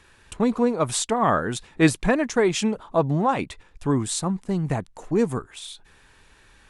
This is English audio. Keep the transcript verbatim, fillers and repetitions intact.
Twinkling of stars is penetration of light through something that quivers.